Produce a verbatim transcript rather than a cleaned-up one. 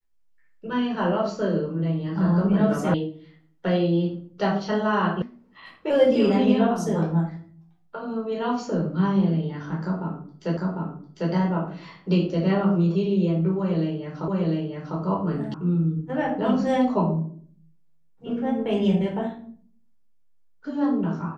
ไม่ค่ะรอบเสริมอะไรเงี้ยอ๋อค่ะก็เหมือนแบบว่ามีรอบเสริมไปจับฉลากเออเป็นดีนะฟิลนี้มีรอบแบบว่าเสริมอ่ะเออมีรอบเสริมให้อะไรเงี้ยค่ะก็แบบจะก็แบบจะได้แบบเด็กจะได้แบบมีที่เรียนด้วยอะไรเงี้ยเขาด้วยอะไรเงี้ยเขาก็เหมือนอืมแล้วแบบแล้วมีเพื่อนของอืมีเพื่อนไปเรียนมด้วยปะเพื่อนเหรอคะ